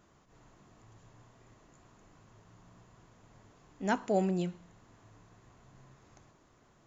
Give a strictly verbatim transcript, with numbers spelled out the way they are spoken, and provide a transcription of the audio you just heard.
напомни